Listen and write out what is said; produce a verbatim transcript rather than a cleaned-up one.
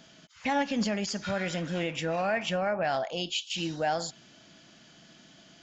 Pelican's early supporters included George Orwell, H G Wells,